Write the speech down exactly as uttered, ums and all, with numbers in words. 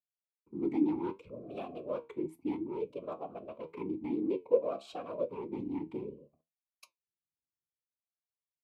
Mũthenya wa Kiumia nĩguo Akristiano aingĩ magomanaga kanitha-inĩ kũgoca na gũthathaiya Ngai.